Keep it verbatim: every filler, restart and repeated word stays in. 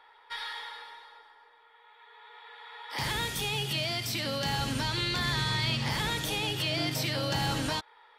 I can't get you out my mind. I can't get you out my